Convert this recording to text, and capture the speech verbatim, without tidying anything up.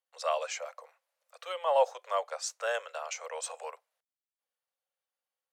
Zálešákom. A tu je malá ochutnávka z tém nášho rozhovoru.